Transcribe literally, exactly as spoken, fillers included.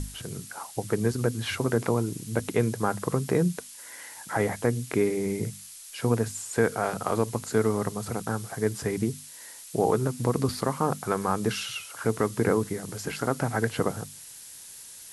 عشان هو بالنسبة للشغل اللي هو الباك اند مع الفرونت اند هيحتاج آه، شغل الس- آه، اظبط سيرفر مثلا، اعمل حاجات زي دي. واقول لك برضه الصراحة انا ما عنديش خبرة كبيرة قوي فيها، بس اشتغلت على حاجات شبهها.